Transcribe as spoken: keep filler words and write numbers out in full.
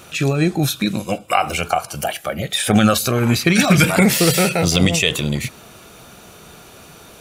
человеку в спину. Ну, надо же как-то дать понять, что мы настроены серьезно. Замечательный фильм.